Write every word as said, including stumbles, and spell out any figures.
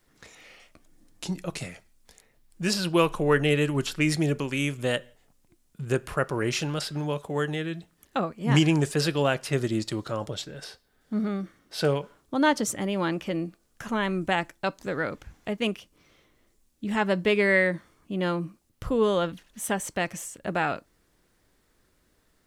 Can, okay. This is well coordinated, which leads me to believe that the preparation must have been well coordinated. Oh, yeah. Meaning the physical activities to accomplish this. Mm-hmm. So, well, not just anyone can climb back up the rope. I think you have a bigger, you know, pool of suspects about